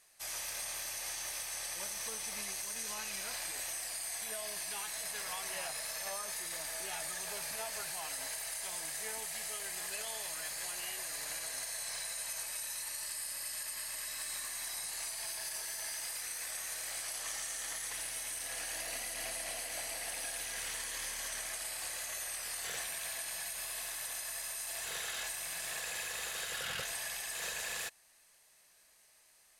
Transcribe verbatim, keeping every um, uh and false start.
What's it supposed to be? What are you lining it up to? See all those notches that are on there? Yeah. Oh, I see, yeah. Yeah, with those numbers on them. So zero's either in the middle or at one end or whatever.